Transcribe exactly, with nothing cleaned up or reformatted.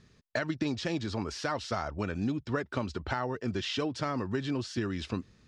Everything changes on the South Side when a new threat comes to power in the Showtime original series from